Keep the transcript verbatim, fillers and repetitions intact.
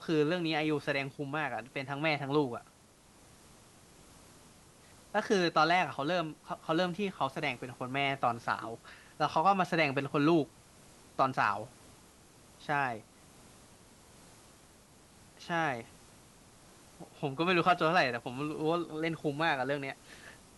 คือเรื่องนี้อายุแสดงคุ้มมากอะเป็นทั้งแม่ทั้งลูกอะก็คือตอนแรกอะเขาเริ่มเขาเขาเริ่มที่เขาแสดงเป็นคนแม่ตอนสาว แล้วเขาก็มาแสดงเป็นคนลูกตอนสาว ใช่ ใช่ ผมก็ไม่รู้ค่าตัวเท่าไหร่แต่ผมรู้ว่าเล่นคุ้มมากอะเรื่องเนี้ย